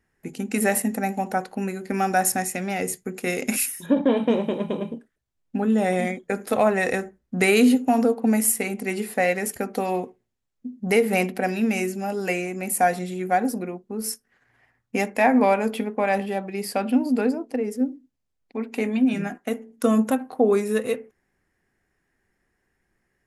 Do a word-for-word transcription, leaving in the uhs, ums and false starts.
E quem quisesse entrar em contato comigo, que mandasse um S M S, porque, mulher, eu tô, olha, eu, desde quando eu comecei, entrei de férias, que eu tô devendo para mim mesma ler mensagens de vários grupos. E até agora eu tive coragem de abrir só de uns dois ou três, viu? Porque, menina, é tanta coisa.